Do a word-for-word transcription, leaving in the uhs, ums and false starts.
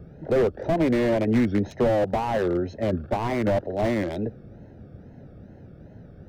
They were coming in and using straw buyers and buying up land